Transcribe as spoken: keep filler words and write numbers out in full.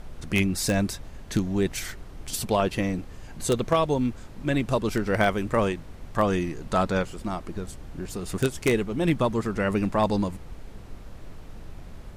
being sent to which supply chain. So the problem many publishers are having, probably probably Dotdash is not because you're so sophisticated, but many publishers are having a problem of